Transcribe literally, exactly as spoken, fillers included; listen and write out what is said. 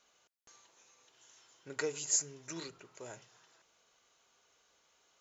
наговицына дура тупая